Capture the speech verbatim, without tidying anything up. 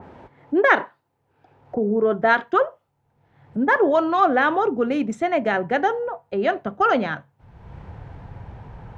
Ndar ko wuro dartol. Ndar wonno laamorgo leydi Sénégal gadanno e yonta colonial.